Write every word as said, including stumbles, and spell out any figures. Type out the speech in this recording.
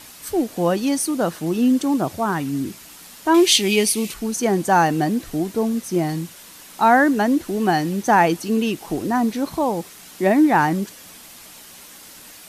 复活耶稣的福音中的话语。当时耶稣出现在门徒中间，而门徒们在经历苦难之后，仍然